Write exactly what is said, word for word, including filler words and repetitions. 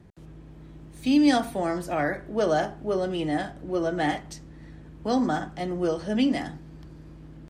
Female forms are Willa, Wilhelmina, Willamette, Wilma, and Wilhelmina.